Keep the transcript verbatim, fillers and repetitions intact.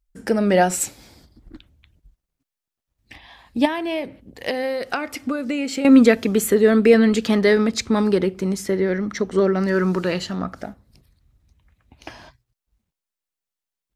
Sıkkınım biraz. Yani e, artık bu evde yaşayamayacak gibi hissediyorum. Bir an önce kendi evime çıkmam gerektiğini hissediyorum. Çok zorlanıyorum burada yaşamakta.